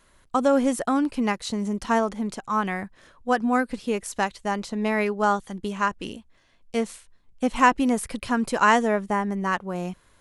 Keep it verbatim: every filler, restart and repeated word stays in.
Although his own connections entitled him to honor, what more could he expect than to marry wealth and be happy, if, if happiness could come to either of them in that way?